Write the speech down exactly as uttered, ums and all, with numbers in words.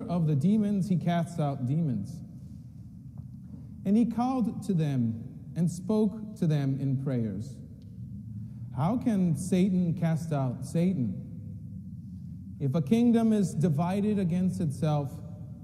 of the demons, he casts out demons. And he called to them and spoke to them in prayers. How can Satan cast out Satan? If a kingdom is divided against itself,